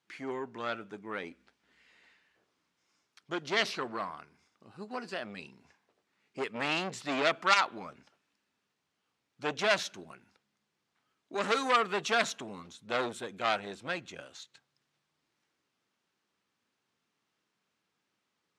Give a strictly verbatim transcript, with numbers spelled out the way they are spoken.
pure blood of the grape. But Jeshurun, who, what does that mean? It means the upright one, the just one. Well, who are the just ones? Those that God has made just.